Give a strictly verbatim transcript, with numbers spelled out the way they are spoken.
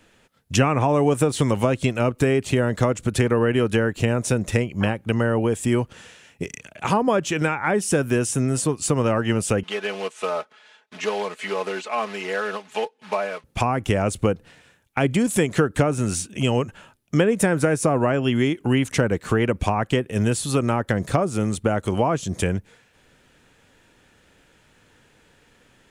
John Haller with us from the Viking Update here on Couch Potato Radio. Derek Hansen, Tank McNamara with you. How much, and I said this, and this is some of the arguments I get in with uh, Joel and a few others on the air and by a podcast, but I do think Kirk Cousins, you know, many times I saw Riley Reiff try to create a pocket, and this was a knock on Cousins back with Washington.